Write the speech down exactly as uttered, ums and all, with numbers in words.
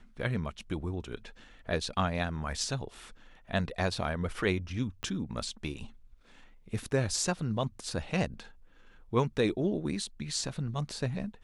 very much bewildered, as I am myself, and as I am afraid you too must be. If they're seven months ahead, won't they always be seven months ahead?